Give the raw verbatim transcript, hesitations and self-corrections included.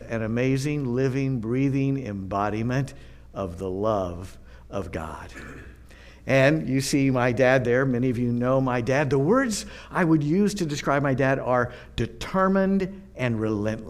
an amazing, living, breathing embodiment of the love of God. And you see my dad there. Many of you know my dad. The words I would use to describe my dad are determined and relentless.